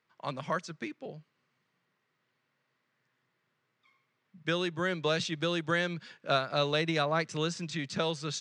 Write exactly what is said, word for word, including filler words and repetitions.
on the hearts of people. Billy Brim, bless you. Billy Brim, uh, a lady I like to listen to, tells the